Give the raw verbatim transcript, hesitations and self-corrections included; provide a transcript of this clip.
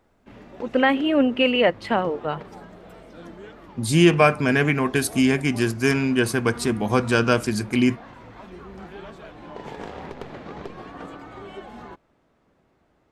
उतना ही उनके लिए अच्छा होगा। जी, ये बात मैंने भी नोटिस की है कि जिस दिन जैसे बच्चे बहुत ज्यादा फिजिकली